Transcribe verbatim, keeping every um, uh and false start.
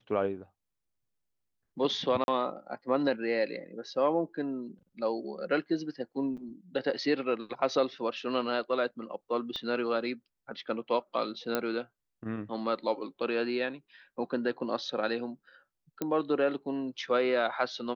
بتقول عليه ده؟ بص، هو انا اتمنى الريال يعني، بس هو ممكن لو الريال كسبت هيكون ده تأثير اللي حصل في برشلونة ان هي طلعت من الابطال بسيناريو غريب، محدش كان متوقع السيناريو ده، امم هم يطلعوا بالطريقة دي يعني. ممكن ده يكون أثر عليهم. ممكن برضو الريال يكون شوية حاسس ان